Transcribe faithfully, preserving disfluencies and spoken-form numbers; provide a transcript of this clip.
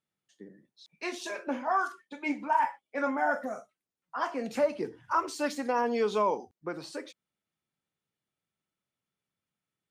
experience. It shouldn't hurt to be black in America. I can take it. I'm sixty-nine years old, but the six